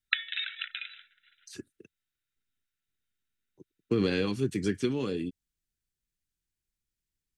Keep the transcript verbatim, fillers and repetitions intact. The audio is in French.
C'est- Ouais, bah, en fait, exactement.